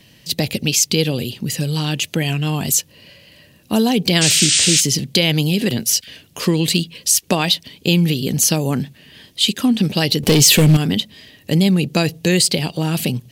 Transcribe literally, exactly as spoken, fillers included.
back at me steadily with her large brown eyes. I laid down a few pieces of damning evidence, cruelty, spite, envy and so on. She contemplated these for a moment, and then we both burst out laughing.